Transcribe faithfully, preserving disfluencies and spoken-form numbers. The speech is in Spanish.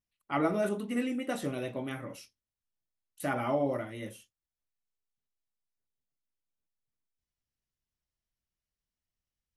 Hablando de eso, tú tienes limitaciones de comer arroz. O sea, la hora y eso.